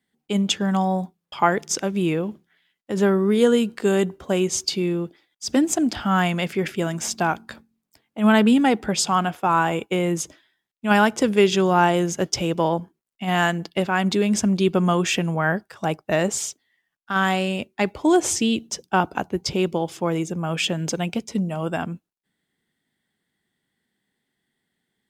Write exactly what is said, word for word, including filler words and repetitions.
internal parts of you is a really good place to spend some time if you're feeling stuck. And what I mean by personify is, you know, I like to visualize a table. And if I'm doing some deep emotion work like this, I I pull a seat up at the table for these emotions and I get to know them.